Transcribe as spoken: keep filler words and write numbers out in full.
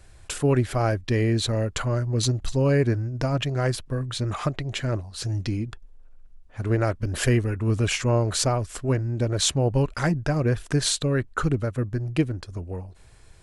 Forty-five days our time was employed in dodging icebergs and hunting channels, indeed. Had we not been favored with a strong south wind and a small boat, I doubt if this story could have ever been given to the world.